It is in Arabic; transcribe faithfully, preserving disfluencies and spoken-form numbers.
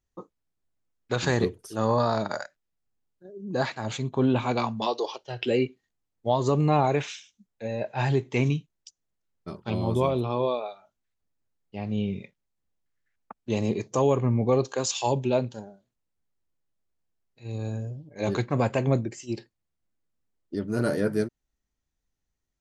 ده فارق بالظبط. اللي هو، لا احنا عارفين كل حاجة عن بعض، وحتى هتلاقي معظمنا عارف آه، أهل التاني. اه آه، فالموضوع اللي صح. هو يعني يعني اتطور من مجرد كأصحاب، لا انت آه، يا علاقتنا بقت أجمد بكتير. يا ابني انا اياد يا